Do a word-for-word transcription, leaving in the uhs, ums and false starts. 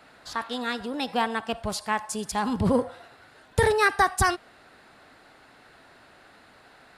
Saking ayune gue anaknya bos Kaji Jambu. Ternyata cantik.